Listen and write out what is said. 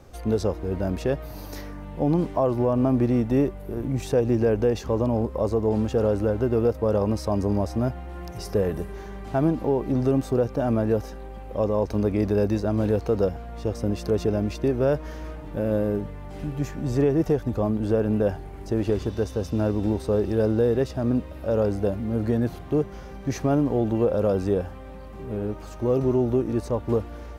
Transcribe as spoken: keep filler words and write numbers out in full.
üstündə saxlayırdı həmişə. Onun arzularından biri idi, yüksəkliklərdə, işğaldan azad olunmuş ərazilərdə dövlət bayrağının sancılmasını istəyirdi. Həmin o ildırım surətli əməliyyat adı altında qeyd elədiyiniz əməliyyatda da şəxsən iştirak eləmişdi və zirehli texnikanın üzərində Çevik Hərəkət Dəstəsinin hərbi qulluq sayı irəliləyərək həmin ərazidə mövqeyini tutdu. Düşmənin olduğu əraziyə pusuqlar quruldu, iri çaplı